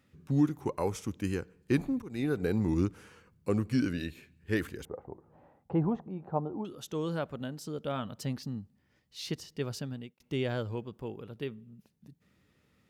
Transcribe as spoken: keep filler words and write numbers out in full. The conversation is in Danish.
burde kunne afslutte det her, enten på den ene eller den anden måde, og nu gider vi ikke have flere spørgsmål. Kan I huske, I er kommet ud og stået her på den anden side af døren og tænkt sådan, shit, det var simpelthen ikke det, jeg havde håbet på, eller det...